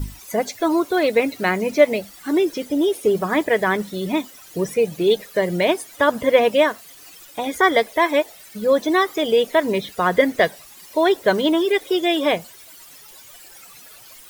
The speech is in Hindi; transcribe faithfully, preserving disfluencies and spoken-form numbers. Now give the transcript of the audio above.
सच कहूँ तो इवेंट मैनेजर ने हमें जितनी सेवाएं प्रदान की हैं, उसे देखकर मैं स्तब्ध रह गया। ऐसा लगता है योजना से लेकर निष्पादन तक कोई कमी नहीं रखी गई है।